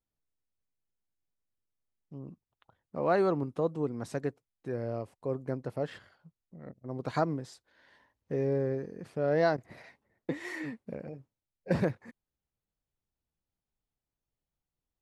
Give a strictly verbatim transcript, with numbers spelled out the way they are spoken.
مم. هو ايوه المنطاد والمساجد، آه، افكار جامده فشخ. آه، انا متحمس. آه، فيعني